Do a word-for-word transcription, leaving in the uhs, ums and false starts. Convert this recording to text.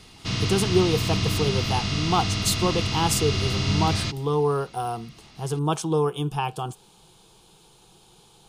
it doesn't really affect the flavor that much. Ascorbic acid is a much lower, um, has a much lower impact on